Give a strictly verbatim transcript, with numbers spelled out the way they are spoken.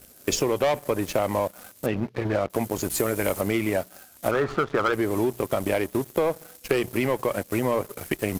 e solo dopo, diciamo, nella composizione della famiglia. Adesso si avrebbe voluto cambiare tutto, cioè in primo, in primo, in